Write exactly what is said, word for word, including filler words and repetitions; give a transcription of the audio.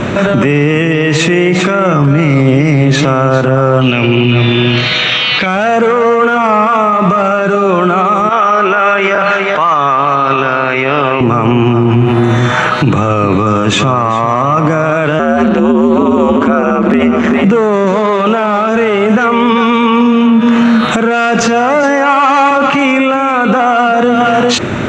దేశికమే శరణం కరుణాభరుణాలయ పాలయ మం భవసాగర దుఃఖవిదోనహృదం రచయాఖిల